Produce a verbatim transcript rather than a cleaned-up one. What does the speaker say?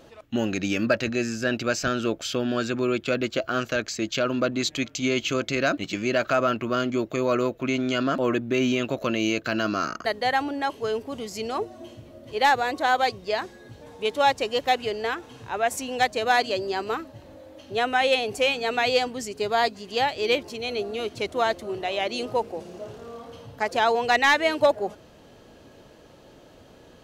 Mu ngeri mbategeezezza nti basanze okusoomoozebwa olw'ekirwadde kya anthrax ekyalumba disitulikiti y'e Kyotera ne kiviirako abantu bangi okwewala okulya ennyama olw'ebbeeyi y'enkoko ne yeekanama. Naddala mu nnaku enkulu zino era abantu abajja bye twategeka byonna abasinga tebalya nnyama, nnyama y'ente, nnyama y'embuzi tebaagirya era ekinene nnyo kye twatunda yali nkoko. Kati awo nga n'ab'enkoko